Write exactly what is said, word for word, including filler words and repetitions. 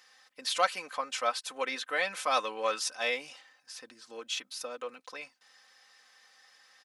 In striking contrast to what his grandfather was, eh? Said his lordship sardonically.